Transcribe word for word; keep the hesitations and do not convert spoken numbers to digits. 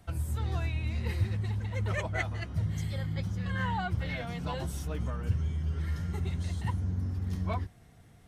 Sweet. Oh, wow. Did you get a picture of that? Oh, I'm videoing this. He's almost asleep already. Well.